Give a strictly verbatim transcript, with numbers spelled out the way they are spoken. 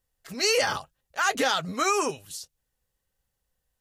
Me out. I got moves.